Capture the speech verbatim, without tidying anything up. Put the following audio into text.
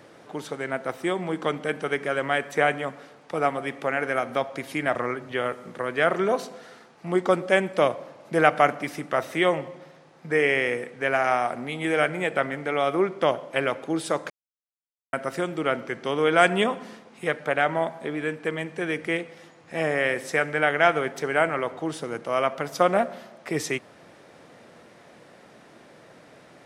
curso de natación, muy contento de que además este año podamos disponer de las dos piscinas Rollarlos, muy contento de la participación de, de los niños y de las niñas y también de los adultos en los cursos de natación durante todo el año y esperamos evidentemente de que eh, sean del agrado este verano los cursos de todas las personas que se